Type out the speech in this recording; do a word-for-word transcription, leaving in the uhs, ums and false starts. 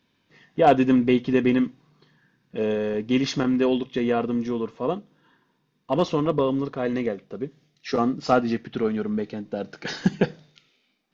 Ya dedim belki de benim e, gelişmemde oldukça yardımcı olur falan. Ama sonra bağımlılık haline geldi tabii. Şu an sadece pütür oynuyorum backend'de artık.